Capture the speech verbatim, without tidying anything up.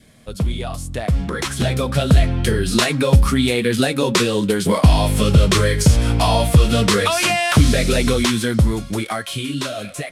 We all stack bricks, Lego collectors, Lego creators, Lego builders. We're all for the bricks, all for the bricks. Oh yeah! Quebec Lego user group, we are Key Lug Tech.